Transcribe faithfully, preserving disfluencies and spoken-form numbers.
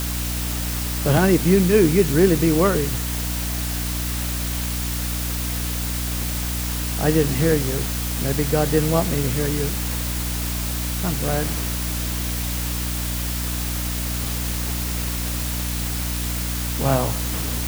But honey, if you knew, you'd really be worried. I didn't hear you. Maybe God didn't want me to hear you. I'm glad. Wow.